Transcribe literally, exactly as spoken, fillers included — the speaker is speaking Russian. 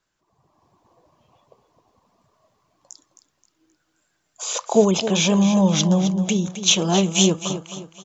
сколько же можно убить человека